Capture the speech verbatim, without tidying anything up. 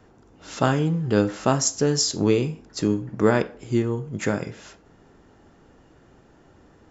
Find The fastest Way to Bright Hill Drive